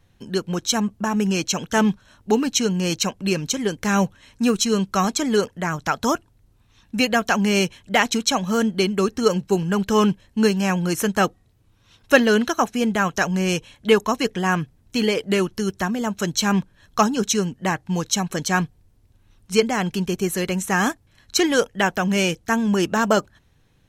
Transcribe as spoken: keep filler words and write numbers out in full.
được một trăm ba mươi nghề trọng tâm, bốn mươi trường nghề trọng điểm chất lượng cao, nhiều trường có chất lượng đào tạo tốt. Việc đào tạo nghề đã chú trọng hơn đến đối tượng vùng nông thôn, người nghèo, người dân tộc. Phần lớn các học viên đào tạo nghề đều có việc làm, tỷ lệ đều từ tám mươi lăm phần trăm, có nhiều trường đạt một trăm phần trăm. Diễn đàn Kinh tế Thế giới đánh giá, chất lượng đào tạo nghề tăng mười ba bậc,